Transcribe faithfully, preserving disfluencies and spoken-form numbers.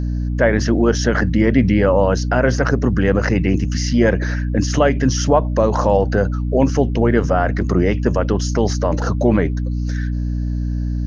tydens 'n oorsig deur die D A is ernstige probleme geïdentifiseer, insluitend swak bougehalte, onvoltooide werk en projekte wat tot stilstand gekom het.